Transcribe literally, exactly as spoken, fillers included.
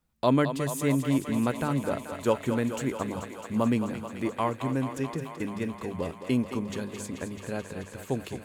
ꯑꯃꯔꯇ꯭ꯌ ꯁꯦꯟꯒꯤ ꯃꯇꯥꯡꯗ ꯗꯣꯀꯨꯃꯦꯟꯇꯔꯤ ꯑꯃ ꯃꯃꯤꯡꯅ ꯗꯤ ꯑꯥꯔꯒꯨꯃꯦꯟꯇꯦꯇꯤꯚ ꯏꯟꯗꯤꯌꯟ ꯀꯧꯕ ꯏꯪ ꯀꯨꯝꯖꯥ ꯂꯤꯁꯤꯡ ꯑꯅꯤ ꯇꯔꯥꯇꯔꯦꯠꯇ ꯐꯣꯡꯈꯤ꯫